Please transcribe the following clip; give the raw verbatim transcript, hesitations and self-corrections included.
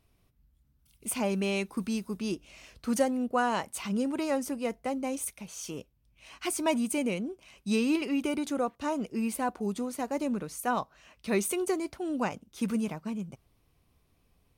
삶의 굽이굽이 도전과 장애물의 연속이었던 나이스카 씨. 하지만 이제는 예일 의대를 졸업한 의사 보조사가 됨으로써 결승전을 통과한 기분이라고 하는데